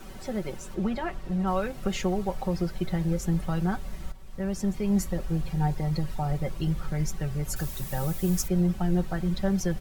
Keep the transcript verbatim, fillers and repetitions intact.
Consider this. We don't know for sure what causes cutaneous lymphoma. There are some things that we can identify that increase the risk of developing skin lymphoma, but in terms of